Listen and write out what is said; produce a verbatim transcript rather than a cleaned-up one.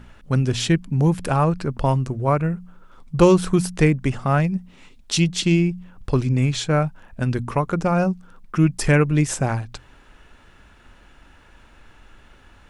When the ship moved out upon the water, those who stayed behind, Gigi, Polynesia, and the crocodile, grew terribly sad.